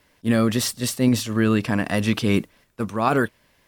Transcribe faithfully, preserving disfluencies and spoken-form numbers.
you know, just, just things to really kind of educate the broader